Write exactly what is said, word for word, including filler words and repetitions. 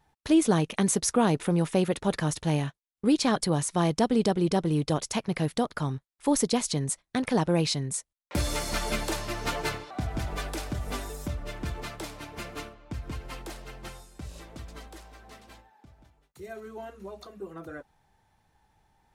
Please like and subscribe from your favorite podcast player. Reach out to us via w w w dot technicove dot com for suggestions and collaborations. Hey everyone, welcome to another episode.